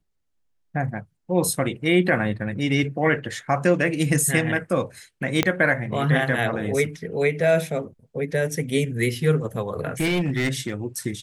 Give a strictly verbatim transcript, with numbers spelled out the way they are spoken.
হ্যাঁ হ্যাঁ। ও সরি, এইটা না, এটা না, এই এর পরেরটা সাথেও দেখ এই হ্যাঁ সেম হ্যাঁ। ম্যাথ তো। না এটা প্যারা খাইনি, ও এটা হ্যাঁ এটা হ্যাঁ, ভালো হয়েছে। ওই ওইটা সব, ওইটা হচ্ছে গেইন রেশিওর কথা বলা আছে। গেইন রেশিও বুঝছিস?